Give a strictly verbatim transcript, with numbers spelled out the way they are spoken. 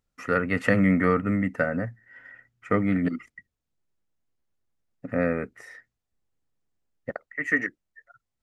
Geçen gün gördüm bir tane. Çok ilginç. Evet. Ya küçücük.